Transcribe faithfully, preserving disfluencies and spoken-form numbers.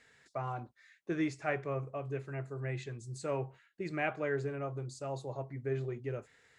respond to these type of, of different informations. And so these map layers in and of themselves will help you visually get a